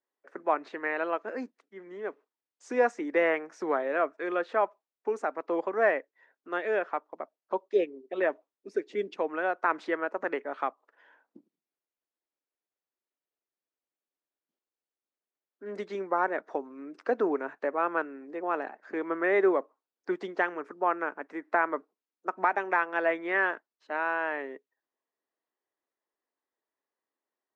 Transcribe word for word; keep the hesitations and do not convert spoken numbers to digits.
ฟุตบอลใช่ไหมแล้วเราก็เอ้ยทีมนี้แบบเสื้อสีแดงสวยแล้วแบบเออเราชอบผู้สาประตูเขาด้วยนอยเออร์ครับเขาแบบเขาเก่งก็เลยแบบรู้สึกชื่นชมแล้วก็ตามเชียร์มาตั้งแต่เด็กอะครับอืมจริงๆบาสเนี่ยผมก็ดูนะแต่ว่ามันเรียกว่าอะไรอะคือมันไม่ได้ดูแบบดูจริงจังเหมือนฟุตบอลน่ะอาจจะติดตามแบบนักบาสดังๆอะไรเงี้ยใช่